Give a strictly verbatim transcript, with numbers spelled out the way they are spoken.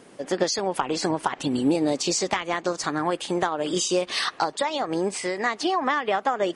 这个生活法律生活法庭里面呢，其实大家都常常会听到了一些呃专有名词。那今天我们要聊到的一